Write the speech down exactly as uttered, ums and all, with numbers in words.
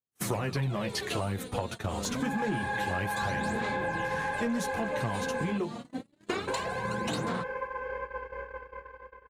Friday Night Clive Podcast with me, Clive Payne. In this podcast, we look...